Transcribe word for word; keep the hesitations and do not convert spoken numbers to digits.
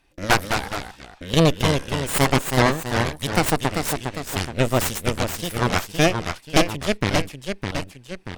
La via, limiter sa défense, vitesse, vitesse, vitesse, nouveau système, nouveau système, embarqué, étudié par, étudié par, étudié par.